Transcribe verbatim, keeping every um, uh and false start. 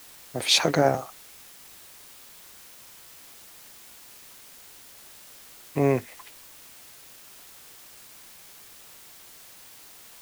مفيش حاجة. إمم.